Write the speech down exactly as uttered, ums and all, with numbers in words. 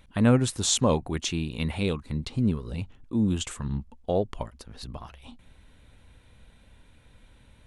I noticed the smoke, which he inhaled continually, oozed from all parts of his body.